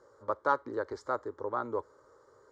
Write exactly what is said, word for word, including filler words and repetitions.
battaglia che state provando a